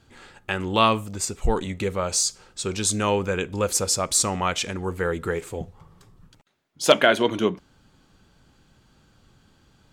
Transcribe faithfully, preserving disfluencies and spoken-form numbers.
and love the support you give us. So just know that it lifts us up so much, and we're very grateful. What's up, guys? Welcome to a